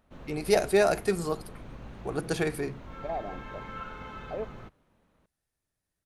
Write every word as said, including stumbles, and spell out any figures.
يعني فيها فيها اكتيفيتيز اكتر، ولا انت شايف ايه؟ فعلا فعلا. ايوه.